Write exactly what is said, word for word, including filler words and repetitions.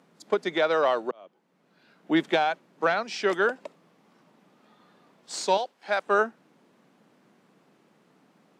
Let's put together our rub. We've got brown sugar, salt, pepper,